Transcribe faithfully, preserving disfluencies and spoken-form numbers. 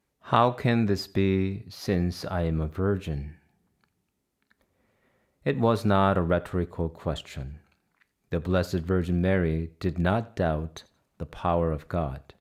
How can this be, since I am a virgin? It was not a rhetorical question. The Blessed Virgin Mary did not doubt the power of God.